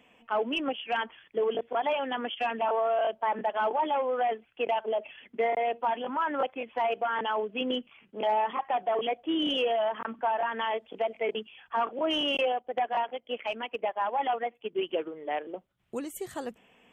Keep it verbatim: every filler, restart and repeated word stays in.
قومي مشران لولسوالۍ او مشران دا پام دغه اول ورځ کې راغلل د پارلمان وکیل صاحبان او ځینی حتی دولتي همکاران چې دلته دي هغوی په دغه کې خیمه کې دغه اول ورځ کې دوی ګډون لرلو. ولسی خلک